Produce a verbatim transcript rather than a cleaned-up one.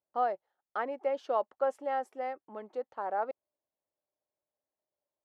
हय आनी तें शॉप कसलें आसलें म्हणचे थारावीक